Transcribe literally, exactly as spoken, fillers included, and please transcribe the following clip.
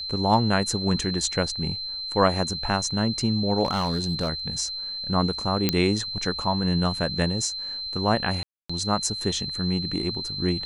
The long nights of winter distressed me, for I had to pass nineteen mortal hours in darkness, and on the cloudy days, which are common enough at Venice, the light I had was not sufficient for me to be able to read.